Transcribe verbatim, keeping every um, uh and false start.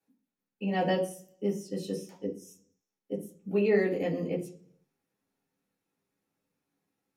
you know, that's, it's, it's just, it's, it's weird and it's